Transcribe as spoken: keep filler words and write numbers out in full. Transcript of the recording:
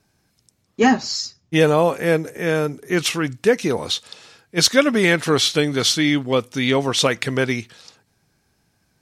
Yes. You know, and, and it's ridiculous. It's going to be interesting to see what the Oversight Committee